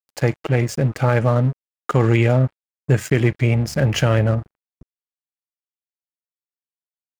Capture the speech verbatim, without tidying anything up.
take place in Taiwan, Korea, the Philippines and China.